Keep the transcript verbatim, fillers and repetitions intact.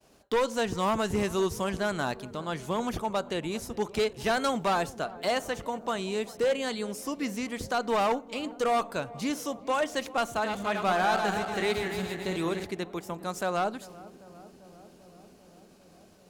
todas as normas e resoluções da ANAC. Então nós vamos combater isso, porque já não basta essas companhias terem ali um subsídio estadual em troca de supostas passagens mais baratas e trechos nos interiores que depois são cancelados.